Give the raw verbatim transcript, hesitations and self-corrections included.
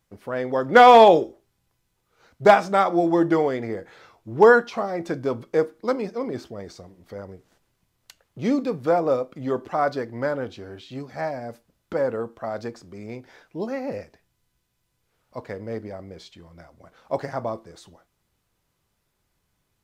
framework. No, that's not what we're doing here. We're trying to, if, let me, let me explain something, family. You develop your project managers, you have better projects being led. Okay, maybe I missed you on that one. Okay, how about this one?